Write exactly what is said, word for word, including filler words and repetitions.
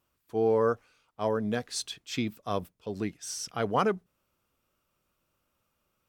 for our next chief of police. I want to